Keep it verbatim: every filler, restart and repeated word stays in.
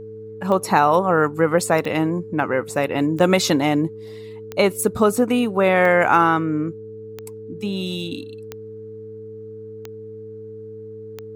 hotel or Riverside Inn, not Riverside Inn, the Mission Inn. It's supposedly where um, the